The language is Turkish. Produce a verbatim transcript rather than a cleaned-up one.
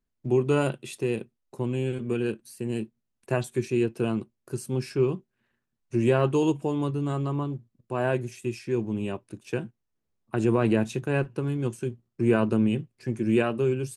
Burada işte konuyu böyle seni ters köşeye yatıran kısmı şu. Rüyada olup olmadığını anlaman bayağı güçleşiyor bunu yaptıkça. Acaba gerçek hayatta mıyım yoksa rüyada mıyım? Çünkü rüyada ölürsem